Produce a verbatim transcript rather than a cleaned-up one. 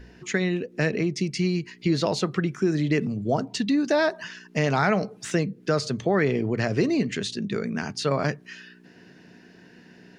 trained at A T T. He was also pretty clear that he didn't want to do that. And I don't think Dustin Poirier would have any interest in doing that. So I,